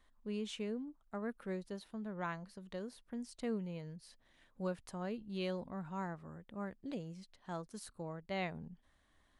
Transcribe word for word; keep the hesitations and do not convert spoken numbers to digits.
we assume are recruited from the ranks of those Princetonians who have taught Yale or Harvard, or at least held the score down.